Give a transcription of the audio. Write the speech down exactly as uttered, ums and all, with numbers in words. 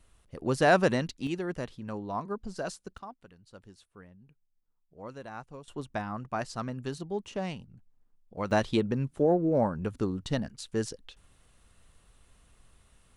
It was evident either that he no longer possessed the confidence of his friend, or that Athos was bound by some invisible chain, or that he had been forewarned of the lieutenant's visit.